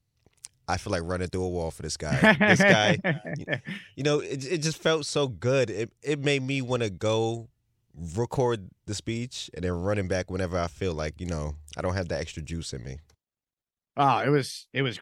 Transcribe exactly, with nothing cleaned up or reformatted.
I feel like running through a wall for this guy. This guy, you, you know, it it just felt so good. It it made me want to go record the speech and then running back whenever I feel like, you know, I don't have the extra juice in me. Oh, it was it was